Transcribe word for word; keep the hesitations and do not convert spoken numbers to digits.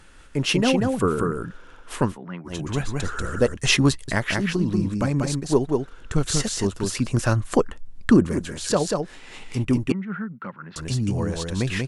And she, and now, she now inferred from the language addressed to her that she was actually, actually believed by Miss Gwilt to have set those proceedings on foot to advance herself and to injure her governess in your estimation.